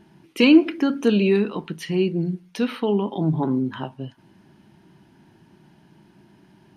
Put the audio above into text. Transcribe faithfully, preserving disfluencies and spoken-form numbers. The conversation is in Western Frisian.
Ik tink dat de lju op 't heden te folle omhannen hawwe.